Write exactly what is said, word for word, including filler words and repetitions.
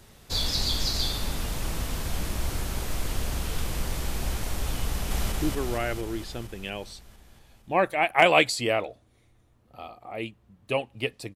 Hoover rivalry, something else. Mark, I, I like Seattle. Uh, I don't get to